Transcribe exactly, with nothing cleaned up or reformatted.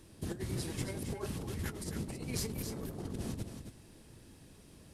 Very easy to transport.